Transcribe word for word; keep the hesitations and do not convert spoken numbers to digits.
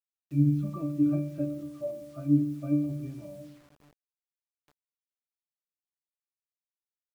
In Bezug auf die Halbzeitreform fallen mir zwei Probleme auf.